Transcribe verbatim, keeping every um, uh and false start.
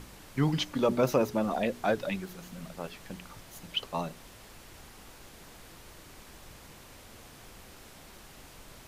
Jugendspieler besser als meine Alteingesessenen, Alter. Ich könnte kotzen im Strahl.